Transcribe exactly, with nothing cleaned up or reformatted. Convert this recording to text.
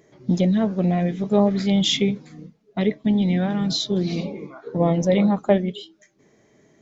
njye ntabwo nabivugaho byinshi ariko nyine baransuye ubanza ari nka kabiri